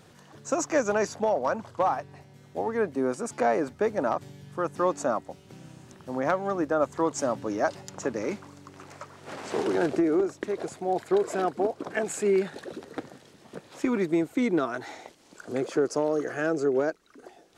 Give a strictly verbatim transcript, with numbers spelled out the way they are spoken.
So this guy's a nice small one, but what we're going to do is this guy is big enough for a throat sample. And we haven't really done a throat sample yet today. So what we're going to do is take a small throat sample and see, see what he's been feeding on. Make sure it's all, your hands are wet.